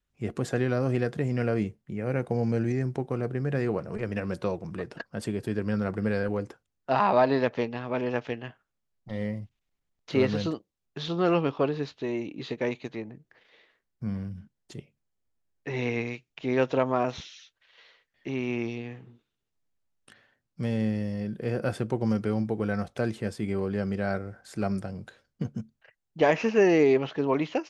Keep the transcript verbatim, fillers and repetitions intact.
Y después salió la dos y la tres y no la vi. Y ahora como me olvidé un poco la primera, digo, bueno, voy a mirarme todo completo. Así que estoy terminando la primera de vuelta. Ah, vale la pena, vale la pena. Eh, Sí, ese es, Totalmente. un- ese es uno de los mejores este, isekais que tienen. Mm, sí. Eh, ¿qué otra más? Eh, Me, eh, hace poco me pegó un poco la nostalgia, así que volví a mirar Slam Dunk. ya, ese es de basquetbolistas.